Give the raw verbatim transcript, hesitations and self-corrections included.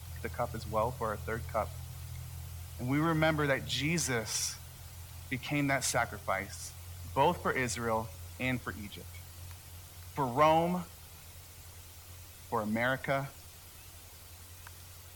the cup as well for our third cup. And we remember that Jesus became that sacrifice, both for Israel and for Egypt. For Rome, for America,